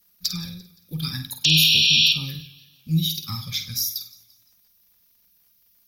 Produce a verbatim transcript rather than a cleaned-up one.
oder ein Großelternteil nicht arisch ist.